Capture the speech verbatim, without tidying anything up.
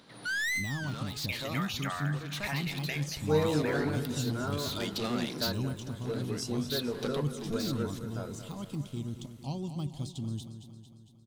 Now I can accept any person, contact with puede lograr un aficionado a Italia, donde siempre logró buenos resultados. How I can cater to all of my customers